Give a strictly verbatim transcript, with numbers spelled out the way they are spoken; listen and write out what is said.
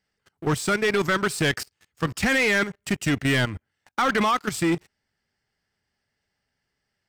or Sunday, November sixth, from ten a.m. to two p.m. Our democracy